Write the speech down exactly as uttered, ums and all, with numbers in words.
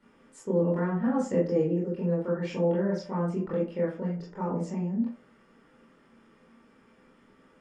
"It's the little brown house," said Davy, looking over her shoulder as Phronsie put it carefully into Polly's hand.